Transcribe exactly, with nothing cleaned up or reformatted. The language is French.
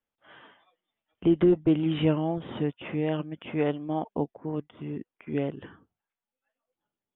Les deux belligérants se tuèrent mutuellement au cours du duel.